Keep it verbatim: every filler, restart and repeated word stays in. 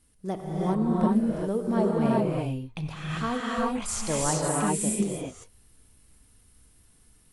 Let one button float my way, and high presto I seize it.